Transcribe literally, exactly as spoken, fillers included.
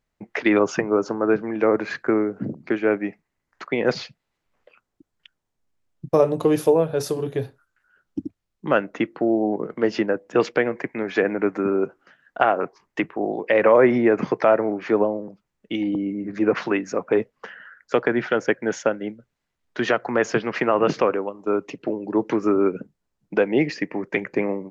Incrível, sem gozo, uma das melhores que, que eu já vi. Tu conheces? Pá, nunca ouvi falar. É sobre o quê? Mano, tipo, imagina, eles pegam tipo no género de ah, tipo, herói a derrotar o vilão e vida feliz, ok? Só que a diferença é que nesse anime tu já começas no final da história, onde tipo um grupo de, de amigos, tipo, tem que ter um,